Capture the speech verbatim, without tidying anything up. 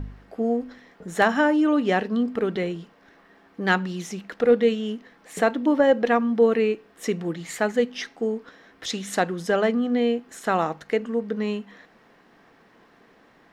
zahájilo jarní prodej. Nabízí k prodeji sadbové brambory, cibulí sazečku, přísadu zeleniny, salát kedlubny,